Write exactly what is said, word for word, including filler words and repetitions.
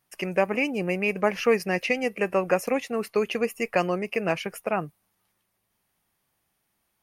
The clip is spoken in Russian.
давлением имеет большое значение для долгосрочной устойчивости экономики наших стран.